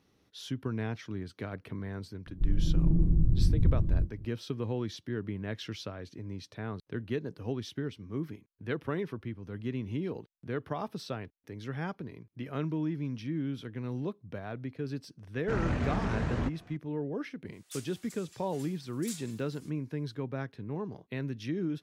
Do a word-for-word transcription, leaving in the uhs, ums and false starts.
supernaturally as God commands them to do so. Just think about that. The gifts of the Holy Spirit being exercised in these towns. They're getting it. The Holy Spirit's moving. They're praying for people. They're getting healed. They're prophesying. Things are happening. The unbelieving Jews are going to look bad because it's their God that these people are worshiping. So just because Paul leaves the region doesn't mean things go back to normal. And the Jews,